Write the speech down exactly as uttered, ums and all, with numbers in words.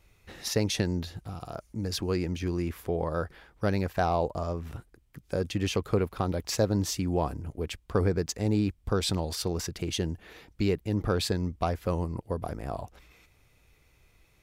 sanctioned uh, Miz Williams-Julie for running afoul of the Judicial Code of Conduct seven C one, which prohibits any personal solicitation, be it in person, by phone, or by mail.